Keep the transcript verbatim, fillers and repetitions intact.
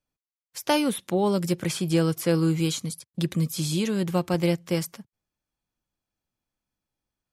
Встаю с пола, где просидела целую вечность, гипнотизирую два подряд теста.